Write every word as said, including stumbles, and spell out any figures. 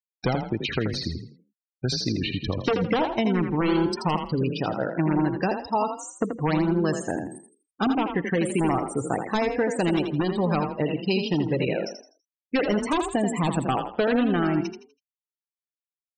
Start with Tracy. Let's see what she talks about. The gut and your brain talk to each other, and when the gut talks, the brain listens. I'm Doctor Tracy Marks, a psychiatrist, and I make mental health education videos. Your intestines has about thirty-nine